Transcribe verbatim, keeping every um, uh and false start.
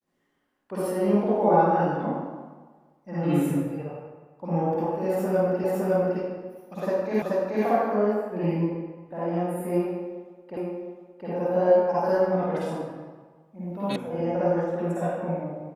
pues sería un poco banal, ¿no? En mi sentido. Como por qué solamente, solamente, o sea, ¿qué, o sea, ¿qué factores limitarían sí que, que tratar de hacer una persona? Entonces, ella tal vez pensar como